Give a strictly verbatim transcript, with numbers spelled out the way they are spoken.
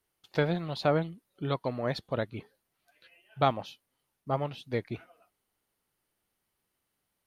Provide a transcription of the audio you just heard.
Ustedes no saben lo como es por aquí. Vamos, vámonos de aquí.